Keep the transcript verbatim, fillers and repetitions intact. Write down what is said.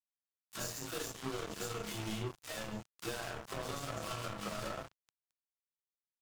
Access to the T V and the problem of my brother.